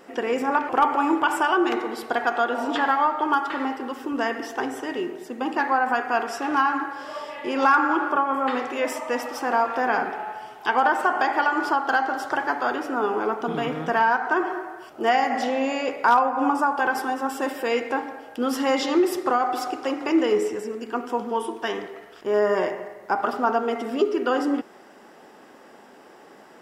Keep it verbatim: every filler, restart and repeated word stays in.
três, ela propõe um parcelamento dos precatórios em geral, automaticamente do Fundeb está inserido. Se bem que agora vai para o Senado e lá muito provavelmente esse texto será alterado. Agora essa P E C ela não só trata dos precatórios não, ela também uhum. trata, né, de algumas alterações a ser feitas nos regimes próprios que têm pendências, e o de Campo Formoso tem é, aproximadamente vinte e dois milhões